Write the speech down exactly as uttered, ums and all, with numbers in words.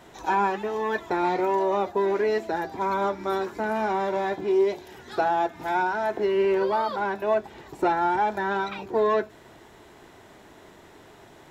อนุตตโรปุริสธรรมสารถิสัทธาเทวมนุษย์สานังพุทธ